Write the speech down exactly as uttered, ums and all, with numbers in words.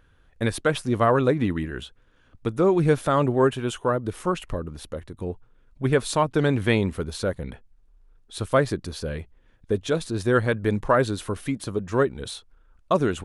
and especially of our lady readers. But though we have found words to describe the first part of the spectacle, we have sought them in vain for the second. Suffice it to say, that just as there had been prizes for feats of adroitness, others